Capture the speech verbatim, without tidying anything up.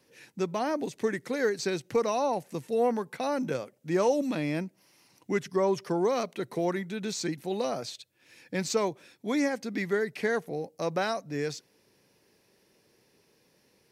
The Bible's pretty clear. It says, put off the former conduct, the old man, which grows corrupt according to deceitful lust. And so we have to be very careful about this.